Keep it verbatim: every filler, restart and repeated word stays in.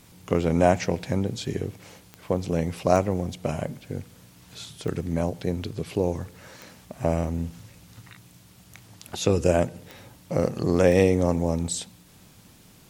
Of course, a natural tendency of, if one's laying flat on one's back, to sort of melt into the floor. Um, so that uh, laying on one's